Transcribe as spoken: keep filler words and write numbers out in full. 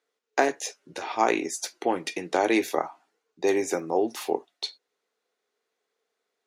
At the highest point in Tarifa there is an old fort.